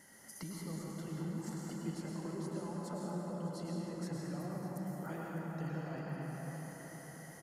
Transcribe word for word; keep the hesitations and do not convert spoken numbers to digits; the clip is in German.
Dies war von Triumph die bisher größte Anzahl an produzierten Exemplaren bei einer Modellreihe.